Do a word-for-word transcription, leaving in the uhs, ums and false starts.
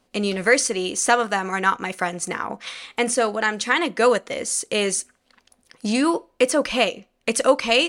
in university, some of them are not my friends now. And so what I'm trying to go with this is you, it's okay. It's okay